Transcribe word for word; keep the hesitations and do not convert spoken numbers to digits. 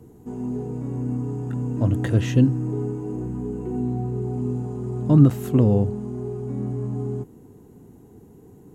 on a cushion, on the floor,